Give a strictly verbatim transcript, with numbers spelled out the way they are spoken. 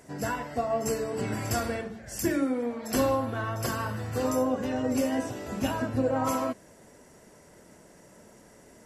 Nightfall will be coming soon. Oh my my, oh hell yes, you got to put on